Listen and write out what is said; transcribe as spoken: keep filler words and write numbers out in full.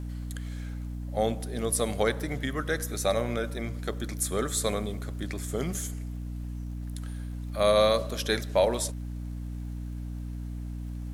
Und in unserem heutigen Bibeltext, wir sind noch nicht im Kapitel zwölf, sondern im Kapitel fünf, äh, da stellt Paulus